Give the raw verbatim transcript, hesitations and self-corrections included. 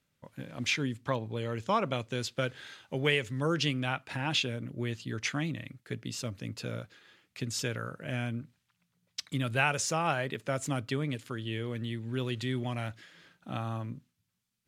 I'm sure you've probably already thought about this, but a way of merging that passion with your training could be something to consider. And, you know, that aside, if that's not doing it for you and you really do want to, um,